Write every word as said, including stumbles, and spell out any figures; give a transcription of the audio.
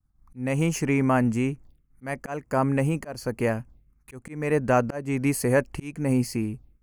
ਨਹੀਂ ਸ੍ਰੀਮਾਨ ਜੀ, ਮੈਂ ਕੱਲ੍ਹ ਕੰਮ ਨਹੀਂ ਕਰ ਸਕਿਆ ਕਿਉਂਕਿ ਮੇਰੇ ਦਾਦਾ ਜੀ ਦੀ ਸਿਹਤ ਠੀਕ ਨਹੀਂ ਸੀ।